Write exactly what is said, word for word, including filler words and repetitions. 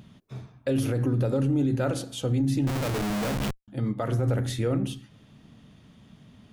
Els reclutadors militars sovint s'instal·len en llocs amb parcs d'atraccions